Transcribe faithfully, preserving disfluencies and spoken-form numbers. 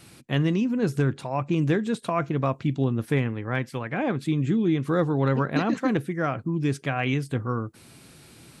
And then even as they're talking, they're just talking about people in the family, right? So like, I haven't seen Julie in forever, whatever. And I'm trying to figure out who this guy is to her.